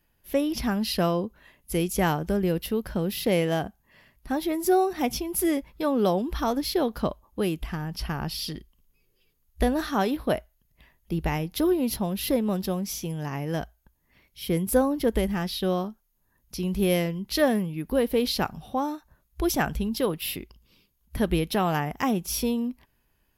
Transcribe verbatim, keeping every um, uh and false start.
非常熟，嘴角都流出口水了。唐玄宗还亲自用龙袍的袖口为他擦拭。等了好一会，李白终于从睡梦中醒来了。玄宗就对他说：今天朕与贵妃赏花，不想听旧曲，特别召来爱卿